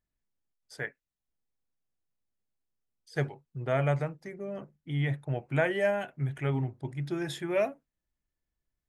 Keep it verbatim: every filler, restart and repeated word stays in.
Sí, sí, po, da al Atlántico y es como playa mezclado con un poquito de ciudad